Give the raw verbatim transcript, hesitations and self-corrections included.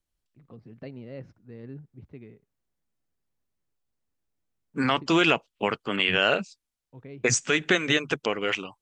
con el Tiny Desk de él, viste que... No No sé, tuve la oportunidad. ok. Estoy pendiente por verlo.